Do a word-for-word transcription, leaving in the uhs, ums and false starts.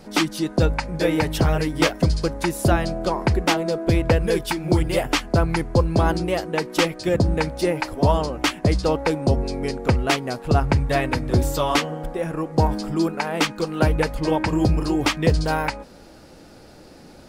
Chỉ chia tật đây à cha rây dạ trong bật chia sign cọ cái đằng nơi pe đã nơi chỉ mùi nè ta mi pon man nè đã che cơn nâng che wall ai to tới một miền còn lại nà khlang đai nâng từ son te robot luôn ai còn lại đã thua rum ru nè na